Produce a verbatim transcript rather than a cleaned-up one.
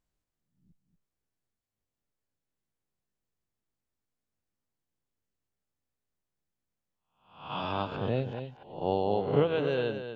아 그래? 어 그러면은